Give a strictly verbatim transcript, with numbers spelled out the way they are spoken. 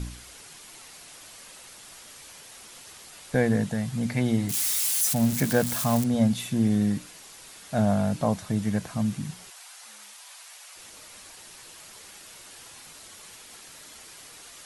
对对对，你可以从这个汤面去呃倒推这个汤底。